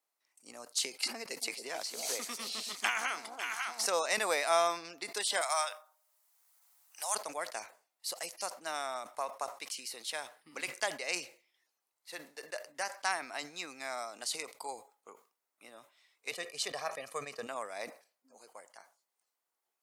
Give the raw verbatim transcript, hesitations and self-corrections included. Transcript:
You know, chicks. Ang kita chicks dia, siyempre. So, anyway, um, dito siya, uh, naortong kwarta. So, I thought na Pulp Peak season siya. Baliktad di ay. So, th- th- that time, I knew nga nasayop ko. You know, it, it should happen for me to know, right? Okay, kwarta.